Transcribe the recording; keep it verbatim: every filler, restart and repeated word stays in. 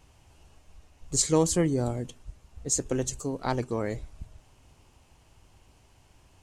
The slaughter yard is a political allegory.